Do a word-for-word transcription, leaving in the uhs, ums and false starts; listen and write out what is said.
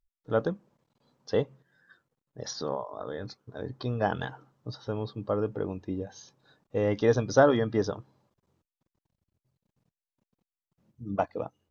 ¿Te late? ¿Sí? Eso, a ver, a ver quién gana. Nos hacemos un par de preguntillas. Eh, ¿quieres empezar o yo empiezo? Va que va.